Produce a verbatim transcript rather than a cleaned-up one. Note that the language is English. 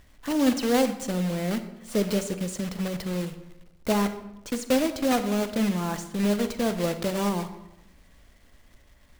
"I once read somewhere," said Jessica sentimentally, "that 'tis better to have loved and lost than never to have loved at all."